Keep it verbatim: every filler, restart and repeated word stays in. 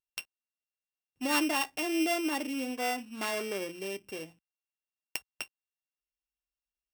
Mwanda en le maringo ma olo lete.